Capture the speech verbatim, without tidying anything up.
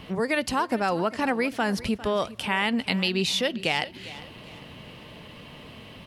We're going to talk about what kind of refunds people can and maybe should get